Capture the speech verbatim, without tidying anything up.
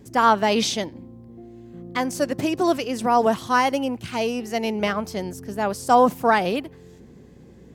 starvation. And so the people of Israel were hiding in caves and in mountains because they were so afraid.